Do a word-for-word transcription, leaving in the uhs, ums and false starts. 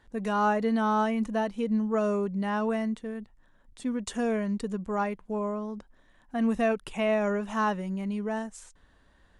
The guide and I into that hidden road now entered, to return to the bright world, and without care of having any rest.